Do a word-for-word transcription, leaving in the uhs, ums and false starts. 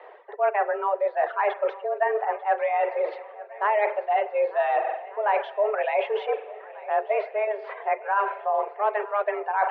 Wherever note is a high school student and every edge is directed edge is a full-like home relationship. Uh, this is a graph of protein-protein interaction.